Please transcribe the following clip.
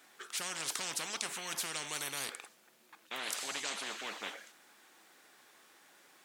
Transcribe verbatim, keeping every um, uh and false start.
Chargers, Colts. I'm looking forward to it on Monday night. All right. What do you got for your fourth pick?